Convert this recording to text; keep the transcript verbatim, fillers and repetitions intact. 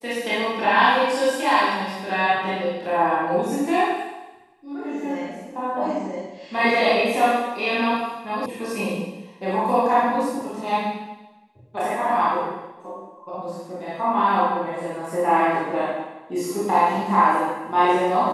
sistema para redes sociais, mas para música, não precisa tá bom. Pois é. Mas é, esse é, eu não, não, tipo assim, eu vou colocar música porque né, vai ser acalmado. Vou colocar música para me acalmar, ou para me ajudar na ansiedade, ou para escutar aqui em casa. Mas eu não